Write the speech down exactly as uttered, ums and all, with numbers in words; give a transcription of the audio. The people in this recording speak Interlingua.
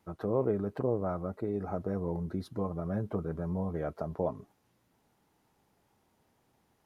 Attore ille trovava que il habeva un disbordamento de memoria tampon.